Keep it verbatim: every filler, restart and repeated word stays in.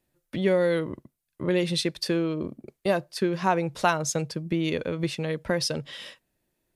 your relationship to yeah to having plans and to be a visionary person.